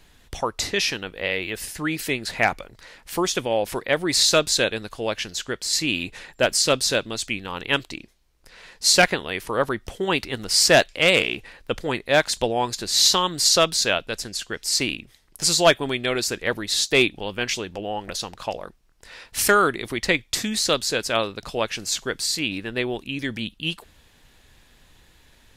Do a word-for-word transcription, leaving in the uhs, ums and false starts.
partition of A if three things happen. First of all, for every subset in the collection script C, that subset must be non-empty. Secondly, for every point in the set A, the point X belongs to some subset that's in script C. This is like when we notice that every state will eventually belong to some color. Third, if we take two subsets out of the collection script C, then they will either be equal